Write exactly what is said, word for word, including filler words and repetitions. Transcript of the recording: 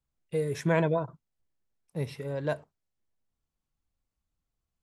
إيه، اشمعنى بقى؟ ايش؟ آه لا.